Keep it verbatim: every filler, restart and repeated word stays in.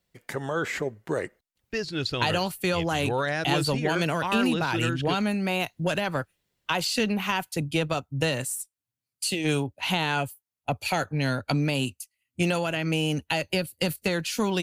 a commercial break. Business owner. I don't feel like as a woman or anybody, woman, man, whatever, I shouldn't have to give up this to have a partner, a mate. You know what I mean? I, if if they're truly